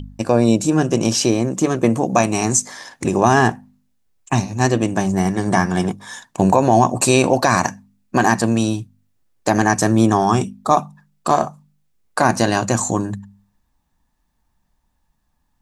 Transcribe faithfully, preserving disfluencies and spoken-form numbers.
ในกรณีที่มันเป็น exchange ที่มันเป็นพวก Binance หรือว่าไอ้น่าจะเป็น Binance ดังๆอะไรเนี่ยผมก็มองว่าโอเคโอกาสอะมันอาจจะมีแต่มันอาจจะมีน้อยก็ก็ก็อาจจะแล้วแต่คน